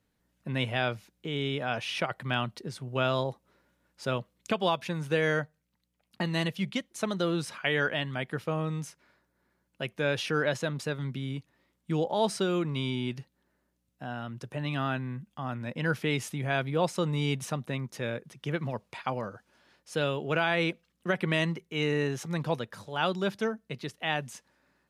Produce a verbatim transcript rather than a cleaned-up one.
and they have a uh, shock mount as well. So a couple options there. And then if you get some of those higher end microphones, like the Shure S M seven B, you will also need, um, depending on, on the interface that you have, you also need something to, to give it more power. So what I recommend is something called a Cloud Lifter. It just adds